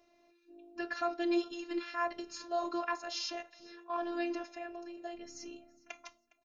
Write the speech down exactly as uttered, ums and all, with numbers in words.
The company even had its logo as a ship, honoring their family legacies.